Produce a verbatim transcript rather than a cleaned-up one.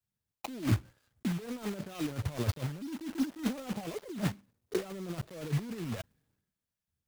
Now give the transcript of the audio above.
Cool. Det namnet har jag aldrig hört talas om. Men du tycker du har hört talas om det. Ja, men jag menar före du ringde.